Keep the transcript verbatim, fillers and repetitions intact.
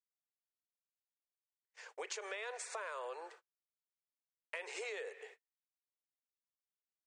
which a man found and hid.